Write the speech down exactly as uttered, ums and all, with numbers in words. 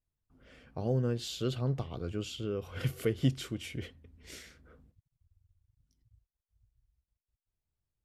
然后呢，时常打的就是会飞出去。